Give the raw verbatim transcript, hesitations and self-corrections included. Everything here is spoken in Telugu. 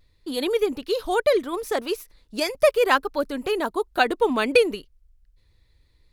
ఎనిమిదింటికి హోటల్ రూమ్ సర్వీస్ ఎంతకీ రాకపోతుంటే నాకు కడుపు మండింది.